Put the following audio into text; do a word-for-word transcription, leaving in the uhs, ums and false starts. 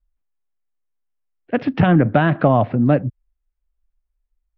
That's a time to back off and let